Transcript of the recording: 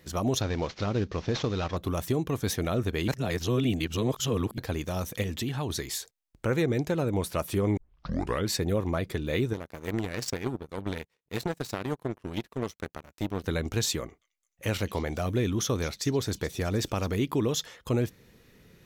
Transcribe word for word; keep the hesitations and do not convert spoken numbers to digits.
Vamos a demostrar el proceso de la rotulación profesional de vehículos de calidad L G Houses. Previamente a la demostración, el señor Michael Ley de la Academia S W, es necesario concluir con los preparativos de la impresión. Es recomendable el uso de archivos especiales para vehículos con el